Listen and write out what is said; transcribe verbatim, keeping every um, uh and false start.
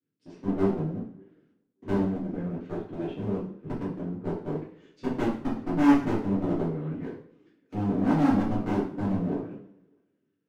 the first position of the report. So it's very interesting going on here. Um, really looking for one more.